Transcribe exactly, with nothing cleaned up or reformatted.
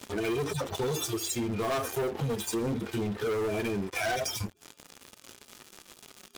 When I looked up close, this team got four points in between Carolina and the Pats.